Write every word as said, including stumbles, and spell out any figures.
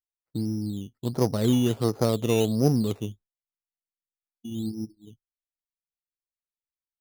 y otro país, o sea, otro mundo, sí. Y